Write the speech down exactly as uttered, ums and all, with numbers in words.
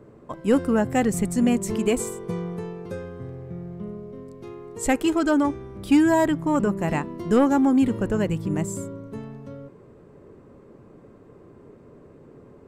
よくわかる説明付きです。先ほどの キューアール コードから動画も見ることができます。